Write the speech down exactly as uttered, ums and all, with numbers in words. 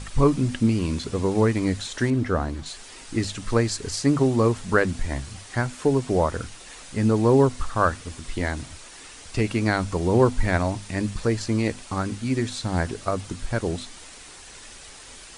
A potent means of avoiding extreme dryness is to place a single loaf bread pan, half full of water, in the lower part of the piano, taking out the lower panel and placing it on either side of the pedals.